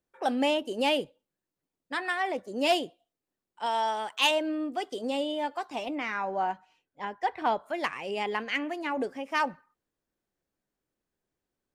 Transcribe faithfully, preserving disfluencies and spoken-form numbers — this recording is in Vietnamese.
rất là mê chị Nhi. Nó nói là chị Nhi, ờ, em với chị Nhi có thể nào à, à, kết hợp với lại làm ăn với nhau được hay không?